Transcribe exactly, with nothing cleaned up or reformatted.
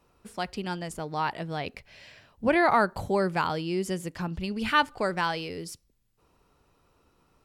reflecting on this a lot of like, what are our core values as a company? We have core values,